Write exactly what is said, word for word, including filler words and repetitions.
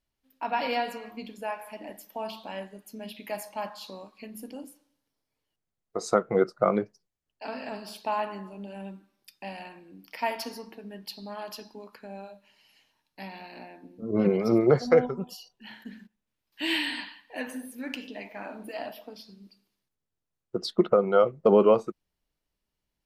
Aber eher so, wie du sagst, halt als Vorspeise, zum Beispiel Gazpacho. Kennst du das? Das sagt mir jetzt gar nichts. Äh, Aus Spanien so eine ähm, kalte Suppe mit Tomate, Gurke, ähm, rotes Mhm. Brot. Es ist wirklich lecker und sehr erfrischend. Hört sich gut an, ja. Aber du hast jetzt